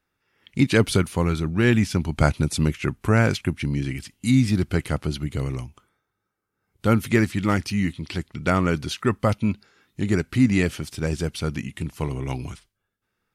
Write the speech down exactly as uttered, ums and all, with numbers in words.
Each episode follows a really simple pattern. It's a mixture of prayer, scripture, music. It's easy to pick up as we go along. Don't forget, if you'd like to, you can click the download the script button. You'll get a P D F of today's episode that you can follow along with.